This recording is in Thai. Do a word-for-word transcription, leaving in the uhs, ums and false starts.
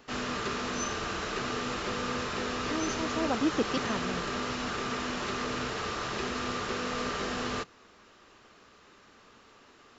ใช่ใช่ใช่วันที่สิบที่ผ่านมา